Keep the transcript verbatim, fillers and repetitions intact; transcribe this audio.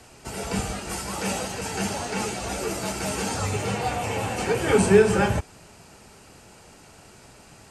Good news is that